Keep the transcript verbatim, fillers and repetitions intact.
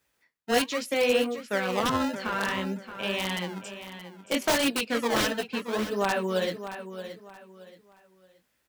waitressing for a long time, and it's funny because a lot of the people who I would